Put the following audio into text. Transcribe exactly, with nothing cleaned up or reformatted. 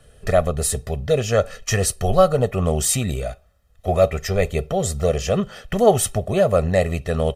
трябва да се поддържа чрез полагането на усилия. Когато човек е по-сдържан, това успокоява нервите на